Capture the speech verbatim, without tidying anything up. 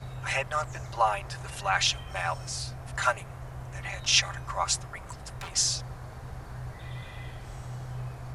I had not been blind to the flash of malice, of cunning, that had shot across the wrinkled face.